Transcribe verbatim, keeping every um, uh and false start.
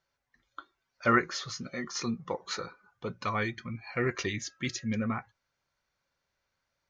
Eryx was an excellent boxer, but died when Heracles beat him in a match.